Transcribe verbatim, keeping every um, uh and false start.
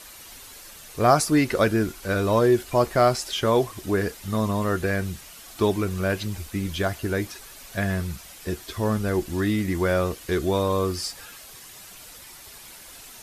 Last week I did a live podcast show with none other than Dublin legend The Ejaculate, and it turned out really well. It was